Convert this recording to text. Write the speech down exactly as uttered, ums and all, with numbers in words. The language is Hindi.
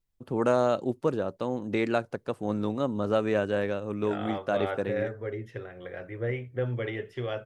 थोड़ा ऊपर जाता हूँ, डेढ़ लाख तक का फोन लूंगा, मजा भी आ जाएगा और लोग भी क्या तारीफ बात है, करेंगे। बड़ी छलांग लगा दी भाई, एकदम बड़ी अच्छी बात